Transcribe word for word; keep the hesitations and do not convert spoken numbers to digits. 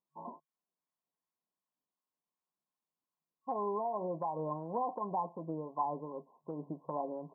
Hello, everybody, and welcome back to the Advisor with Stacey Clemens.